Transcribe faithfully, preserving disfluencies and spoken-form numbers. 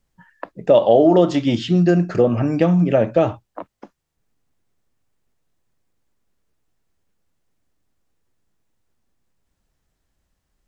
그러니까 어우러지기 힘든 그런 환경이랄까?